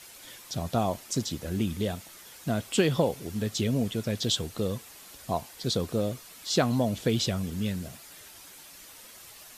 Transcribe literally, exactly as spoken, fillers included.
找到自己的力量。那最后我们的节目就在这首歌，好，这首歌《向梦飞翔》里面呢，